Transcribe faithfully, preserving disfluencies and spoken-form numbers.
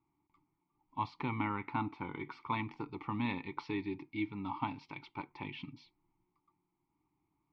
Oscar Mericanto exclaimed that the premiere exceeded even the highest expectations.